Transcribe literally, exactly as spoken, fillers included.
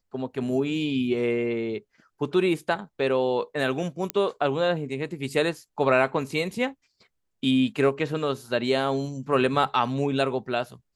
como que muy eh, futurista, pero en algún punto alguna de las inteligencias artificiales cobrará conciencia y creo que eso nos daría un problema a muy largo plazo.